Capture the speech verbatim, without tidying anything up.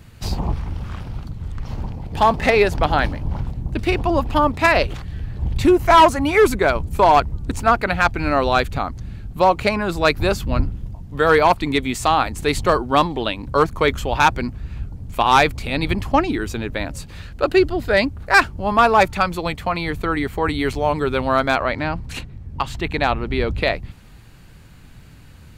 Pompeii is behind me. The people of Pompeii, two thousand years ago, thought it's not going to happen in our lifetime. Volcanoes like this one very often give you signs. They start rumbling. Earthquakes will happen five, ten, even twenty years in advance. But people think, ah, well, my lifetime's only twenty or thirty or forty years longer than where I'm at right now. I'll stick it out, it'll be okay.